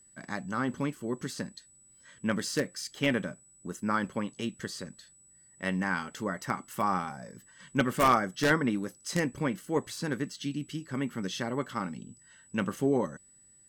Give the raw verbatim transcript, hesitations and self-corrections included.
at nine point four percent. Number six, Canada, with nine point eight percent. And now to our top five. Number five, Germany, with ten point four percent of its G D P coming from the shadow economy. Number four,